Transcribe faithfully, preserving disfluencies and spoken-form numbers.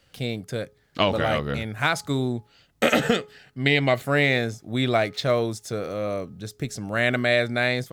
King Tut. Okay, but like okay. in high school, me and my friends, we like chose to uh, just pick some random ass names